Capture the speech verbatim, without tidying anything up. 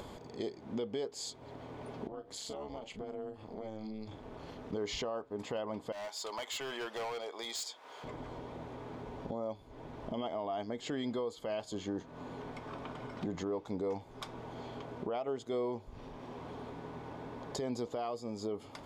it, the bits work so much better when they're sharp and traveling fast. So make sure you're going at least, well, I'm not gonna lie, make sure you can go as fast as your your drill can go. Routers go tens of thousands of